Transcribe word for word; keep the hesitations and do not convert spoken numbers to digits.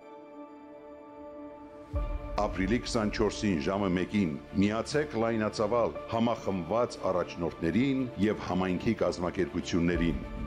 Ապրիլի քսանչորսին ժամը մեկին միացեք լայնածավալ համախմբված առաջնորդներին եւ համայնքի կազմակերպություններին